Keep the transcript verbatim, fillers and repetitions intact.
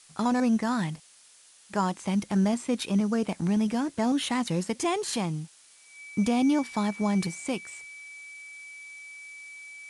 Honoring God. God sent a message in a way that really got Belshazzar's attention. Daniel five one to six.